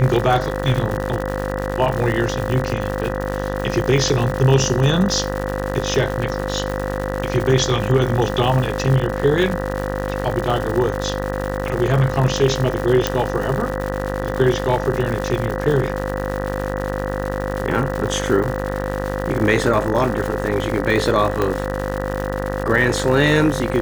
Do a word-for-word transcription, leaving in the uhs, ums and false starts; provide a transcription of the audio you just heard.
go back, you know, a lot more years than you can. But if you base it on the most wins, it's Jack Nicklaus. If you base it on who had the most dominant ten-year period, it's probably Tiger Woods. But are we having a conversation about the greatest golfer ever? Or the greatest golfer during a ten-year period? Yeah, that's true. You can base it off a lot of different things. You can base it off of Grand Slams. You could